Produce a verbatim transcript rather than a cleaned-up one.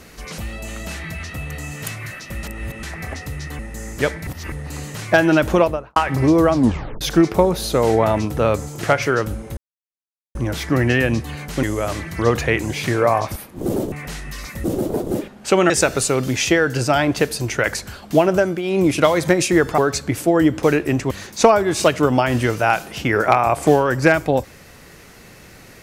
Yep. And then I put all that hot glue around the screw post, so um, the pressure of you know screwing it in when you um, rotate and shear off. So in this episode, we share design tips and tricks. One of them being you should always make sure your product works before you put it into it. So I would just like to remind you of that here. Uh, for example,